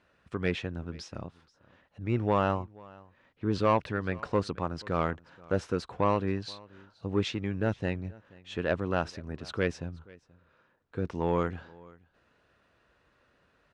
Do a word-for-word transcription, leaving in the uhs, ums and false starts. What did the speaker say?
information of himself. And meanwhile, he resolved to remain close upon his guard, lest those qualities of which he knew nothing should everlastingly disgrace him. Good Lord!